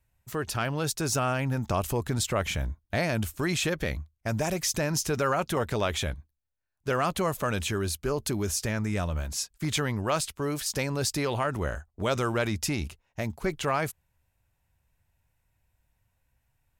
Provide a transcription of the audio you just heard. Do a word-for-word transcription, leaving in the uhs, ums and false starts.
For timeless design and thoughtful construction, and free shipping, and that extends to their outdoor collection. Their outdoor furniture is built to withstand the elements, featuring rust-proof stainless steel hardware, weather-ready teak, and quick-dry